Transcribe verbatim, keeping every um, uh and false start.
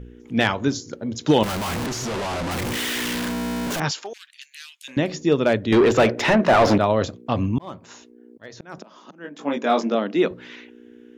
Now, this I mean, it's blowing my mind. This is a lot of money. Fast forward, and now the next deal that I do is like ten thousand dollars a month, right? So now it's a one hundred twenty thousand dollars deal.